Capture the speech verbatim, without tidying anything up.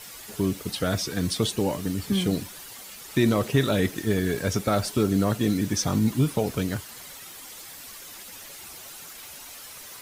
på tværs af en så stor organisation. Mm. Det er nok heller ikke, øh, altså der støder vi nok ind i de samme udfordringer.